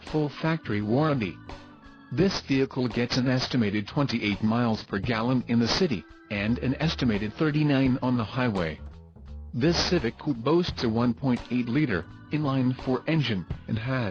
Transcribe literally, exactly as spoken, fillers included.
full factory warranty. This vehicle gets an estimated twenty-eight miles per gallon in the city, and an estimated thirty-nine on the highway. This Civic Coupe boasts a one point eight liter, inline-four engine, and has